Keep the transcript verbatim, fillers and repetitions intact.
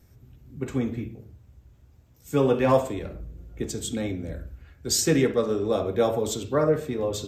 between people. Philadelphia gets its name there. The city of brotherly love. Adelphos is brother, Philos is